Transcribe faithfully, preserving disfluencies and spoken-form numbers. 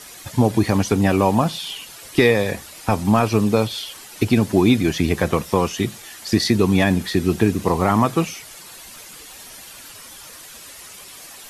βαθμό που είχαμε στο μυαλό μας και θαυμάζοντας εκείνο που ο ίδιος είχε κατορθώσει στη σύντομη άνοιξη του τρίτου προγράμματος,